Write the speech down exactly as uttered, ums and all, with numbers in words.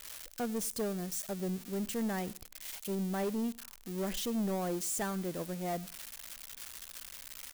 of the stillness of the winter night, a mighty rushing noise sounded overhead.